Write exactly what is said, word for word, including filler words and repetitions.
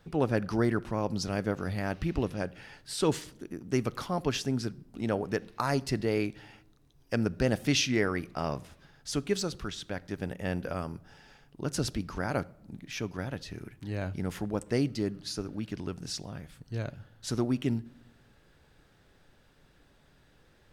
People have had greater problems than I've ever had. People have had so they've accomplished things that you know that I today am the beneficiary of. So it gives us perspective and and um, lets us be grati- show gratitude. Yeah. You know, for what they did, so that we could live this life. Yeah. So that we can